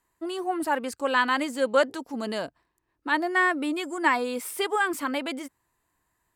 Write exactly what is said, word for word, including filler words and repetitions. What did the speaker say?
आंनि ह'म सार्भिसखौ लानानै जोबोद दुखु मोनो, मानोना बेनि गुनआ एसेबो आं सान्नाय बायदि जायाखै!